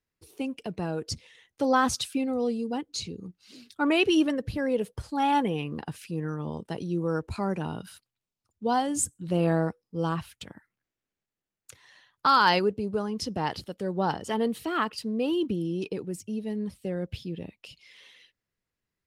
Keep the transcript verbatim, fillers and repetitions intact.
think about the last funeral you went to, or maybe even the period of planning a funeral that you were a part of. Was there laughter? I would be willing to bet that there was. And in fact, maybe it was even therapeutic.